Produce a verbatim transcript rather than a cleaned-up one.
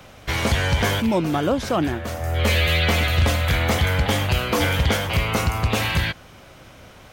Montmeló sona.